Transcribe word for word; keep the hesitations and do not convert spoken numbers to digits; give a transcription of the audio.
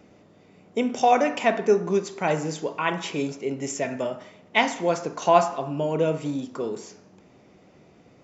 imported capital goods prices were unchanged in December as was the cost of motor vehicles